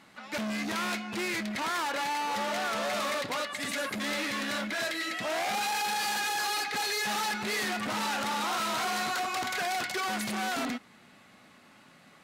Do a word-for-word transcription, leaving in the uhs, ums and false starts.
गैया की धारा बत्तीस तीर मेरी गैया की धारा